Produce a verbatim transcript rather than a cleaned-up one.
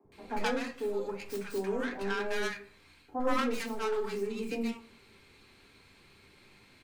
covered for explored, and uh, probably it's not always easy.